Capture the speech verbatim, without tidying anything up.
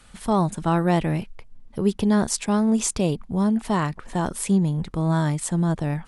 fault of our rhetoric that we cannot strongly state one fact without seeming to belie some other.